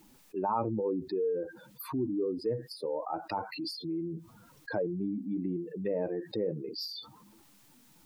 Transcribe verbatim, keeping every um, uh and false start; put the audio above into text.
Larmoj de furiozeco atakis min, kaj mi ilin ne retenis.